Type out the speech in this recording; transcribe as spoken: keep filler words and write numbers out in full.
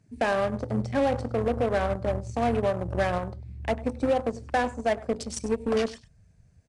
found until I took a look around and saw you on the ground. I picked you up as fast as I could to see if you were...